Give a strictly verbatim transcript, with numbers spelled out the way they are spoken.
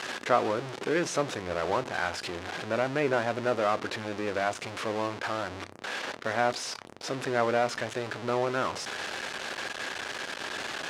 Trotwood, there is something that I want to ask you, and that I may not have another opportunity of asking for a long time. Perhaps something I would ask, I think, of no one else.